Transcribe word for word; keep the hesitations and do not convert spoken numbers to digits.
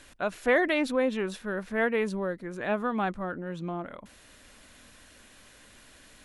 A fair day's wages for a fair day's work is ever my partner's motto.